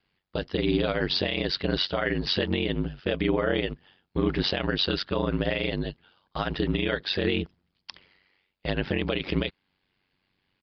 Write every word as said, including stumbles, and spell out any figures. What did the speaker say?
But they are saying it's going to start in Sydney in February and move to San Francisco in May and then on to New York City. And if anybody can make